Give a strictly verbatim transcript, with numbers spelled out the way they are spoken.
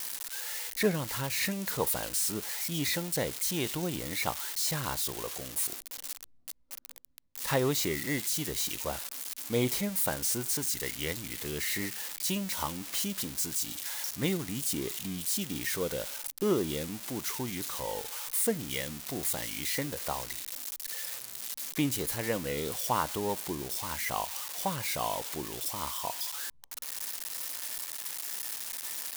这让他深刻反思一生在戒多言上下足了功夫。他有写日记的习惯，每天反思自己的言语得失，经常批评自己没有理解《礼记》里说的恶言不出于口，愤言不反于身的道理，并且他认为话多不如话少，话少不如话好。